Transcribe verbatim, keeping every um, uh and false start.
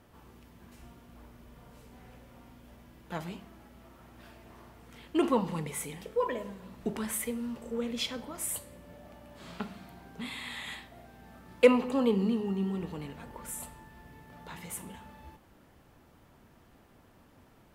Pas vrai? Nous prenons un imbécile. Quel problème? Ou pensez que je suis chagos? Et je ne connais ni ou ni moi, nous connaissons pas gosse. Pas fait semblant.